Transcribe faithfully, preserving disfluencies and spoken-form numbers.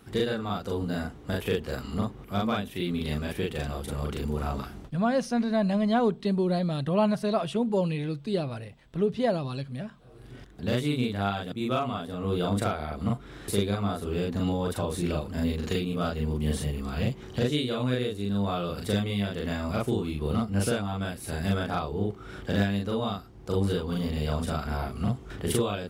တစ်ဒသမသုံးသန်း metric ton နော် one point three million metric ton တော့ကျွန်တော်တင်ပို့ထားပါတယ်မြန်မာရဲ့စံတန်နိုင်ငံခြားကိုတင်ပို့တိုင်းမှာဒေါ်လာtwentyလောက်အရှုံးပေါ်နေတယ်လို့သိရပါတယ်ဘယ်လိုဖြစ်ရတာပါလဲခင်ဗျာလက်ရှိအနေထားပြည်ပမှာကျွန်တော်တို့ရောင်းချတာပေါ့နော်အခြေခံမှာဆိုရဲသင်္ဘောsixစီးလောက်နိုင်တဲ့တိတ်ကြီးပါတင်ပို့ပြင်ဆင်နေပါတယ်လက်ရှိရောင်းခဲ့တဲ့ဈေးနှုန်းကတော့အကြမ်းမြင့်ရတဲ့တန် F O B ပေါ့နော်twenty-fiveမတ်ဆန် M ထားကိုတန်ရင်three thirtyဝန်းကျင်နဲ့ရောင်းချတာပေါ့နော်တချို့ကလည်း